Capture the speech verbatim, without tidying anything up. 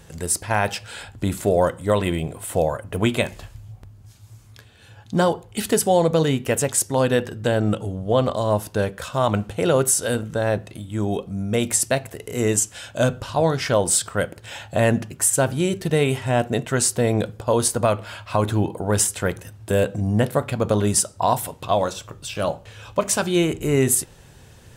this patch before you're leaving for the weekend. Now, if this vulnerability gets exploited, then one of the common payloads uh, that you may expect is a PowerShell script. And Xavier today had an interesting post about how to restrict the network capabilities of PowerShell. What Xavier is